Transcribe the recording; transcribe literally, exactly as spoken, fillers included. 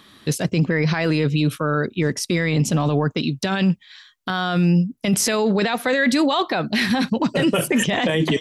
just, I think, very highly of you for your experience and all the work that you've done. Um, and so without further ado, welcome once again. Thank you.